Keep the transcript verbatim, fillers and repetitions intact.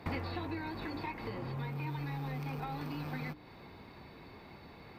It's Shelby Rose from Texas. My family and I want to thank all of you for your